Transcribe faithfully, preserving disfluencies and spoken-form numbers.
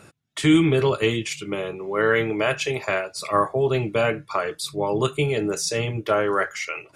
Two middleaged men wearing matching hats are holding bagpipes while looking in the same direction.